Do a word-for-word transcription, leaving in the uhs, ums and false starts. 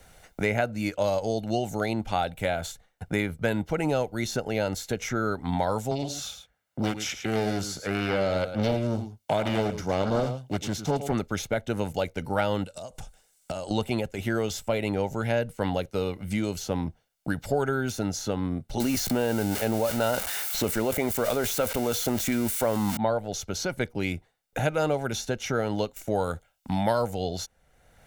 They had the uh, old Wolverine podcast. They've been putting out recently on Stitcher Marvels, which is a uh, new audio drama, which is told from the perspective of like the ground up, uh, looking at the heroes fighting overhead from like the view of some reporters and some policemen and, and whatnot. So if you're looking for other stuff to listen to from Marvel specifically, head on over to Stitcher and look for Marvels.